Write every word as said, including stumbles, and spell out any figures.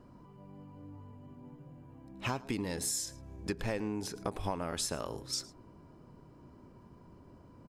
Happiness depends upon ourselves.